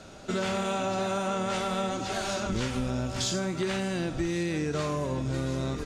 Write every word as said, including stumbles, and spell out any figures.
ببخش اگه بیراه